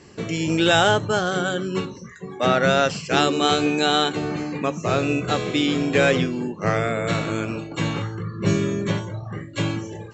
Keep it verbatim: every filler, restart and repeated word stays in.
Ding laban para sa mga mapang-aping dayuhan.